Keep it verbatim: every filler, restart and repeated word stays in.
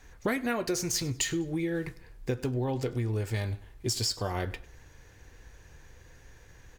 Right now, it doesn't seem too weird that the world that we live in is described